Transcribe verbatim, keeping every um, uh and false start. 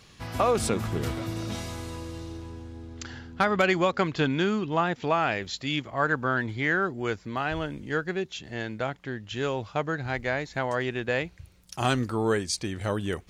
Oh, so clear about that. Hi, everybody. Welcome to New Life Live. Steve Arterburn here with Milan Jurkovic and Doctor Jill Hubbard. Hi, guys. How are you today? I'm great, Steve. How are you?